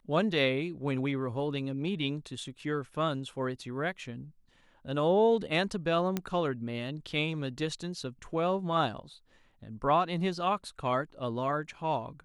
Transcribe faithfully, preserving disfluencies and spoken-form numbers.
One day, when we were holding a meeting to secure funds for its erection, an old antebellum colored man came a distance of twelve miles and brought in his ox cart a large hog.